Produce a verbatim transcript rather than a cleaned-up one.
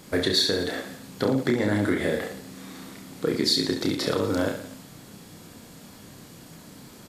I just said, don't be an angry head. But you can see the detail in that.